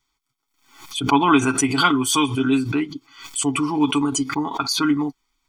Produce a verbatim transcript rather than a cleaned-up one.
Cependant les intégrales au sens de Lebesgue sont toujours automatiquement absolument.